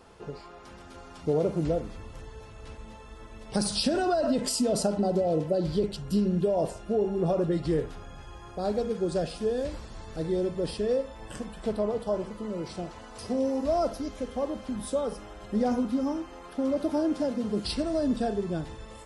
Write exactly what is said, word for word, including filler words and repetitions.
دوباره پولدار میشه. پس چرا باید یک سیاستمدار و یک دیندار فرمول ها رو بگه؟ برگرد به گذشته، اگه یادت باشه تو کتاب‌های تاریختون نوشتن تورات یک کتاب پولساز به یهودی ها تورات رو قایم کرده بودن. چرا قایم کرده بودن؟